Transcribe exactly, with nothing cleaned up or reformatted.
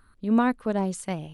You mark what I say.